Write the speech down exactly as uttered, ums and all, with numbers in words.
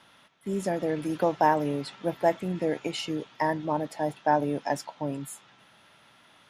These are their legal values, reflecting their issue and monetized value as coins.